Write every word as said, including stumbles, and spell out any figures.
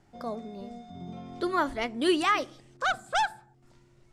Koning. Doe maar, Fred, nu jij.